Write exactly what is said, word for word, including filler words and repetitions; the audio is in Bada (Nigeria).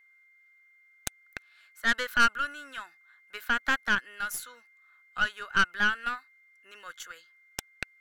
Sabe Fablo ninyo, befata ta nasu, oyo hablando ni mochwe.